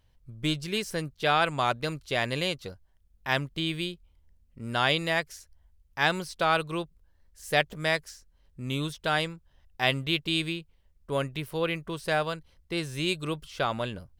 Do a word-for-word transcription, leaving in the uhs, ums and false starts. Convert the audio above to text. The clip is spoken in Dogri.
बिजली संचार माध्यम चैनलें च M T V, nine x, M star group, set max, news time, N D T V, twenty four into seven ते ज़ी ग्रुप शामल न।